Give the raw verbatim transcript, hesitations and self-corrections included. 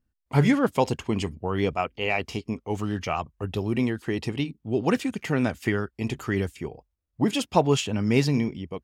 Have you ever felt a twinge of worry about A I taking over your job or diluting your creativity? Well, what if you could turn that fear into creative fuel? We've just published an amazing new ebook